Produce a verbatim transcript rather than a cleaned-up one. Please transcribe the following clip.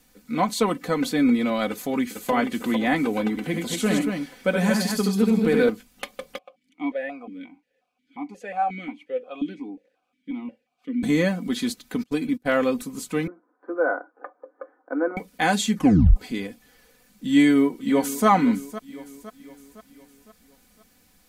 not so it comes in, you know, at a forty-five degree angle when you pick the string, but it has just a little bit of, of angle there. Hard to say how much, but a little, you know, from here, which is completely parallel to the string, to there. And then as you go up here, you, your thumb,